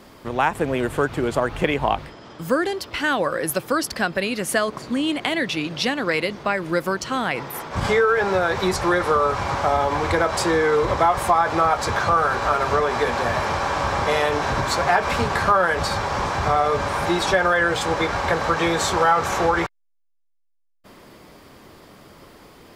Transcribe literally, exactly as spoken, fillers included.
laughingly referred to as our Kitty Hawk. Verdant Power is the first company to sell clean energy generated by river tides. Here in the East River, um, we get up to about five knots of current on a really good day. And so at peak current, uh, these generators will be, can produce around forty